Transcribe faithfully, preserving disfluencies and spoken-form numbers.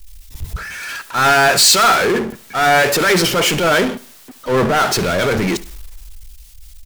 Uh, so, uh, today's a special day, or about today, I don't think it's